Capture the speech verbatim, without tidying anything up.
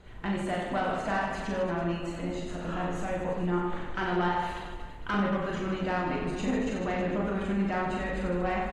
And he said, well, it's starting to drill now, I need to finish. I said, I'm very sorry, but you're not. And I left. And my brother's running down, it was Churchill Way, my brother was running down Churchill Way.